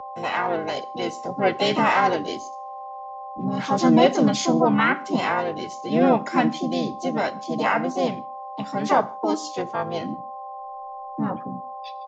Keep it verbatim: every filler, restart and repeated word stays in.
analyst 或者 data analyst， 嗯，好像没怎么说过 marketing analyst， 因为我看 T D 基本 T D R B C 也很少 post 这方面的。那